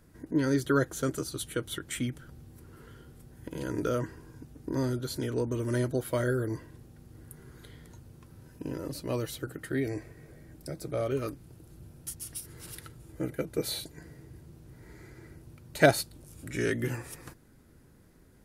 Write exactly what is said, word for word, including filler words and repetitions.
you know, these direct synthesis chips are cheap, and uh, I just need a little bit of an amplifier and, you know, some other circuitry, and that's about it. I've got this test jig.